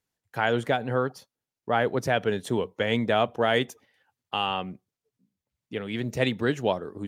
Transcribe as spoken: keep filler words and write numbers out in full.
Kyler's gotten hurt, right? What's happened to Tua? Banged up, right? Um, you know, even Teddy Bridgewater, who